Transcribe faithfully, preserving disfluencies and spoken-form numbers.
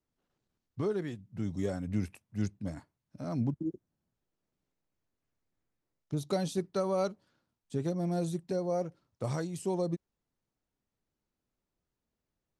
Böyle bir duygu yani dürt, dürtme. Tamam, bu kıskançlık da var, çekememezlik de var. Daha iyisi olabilir.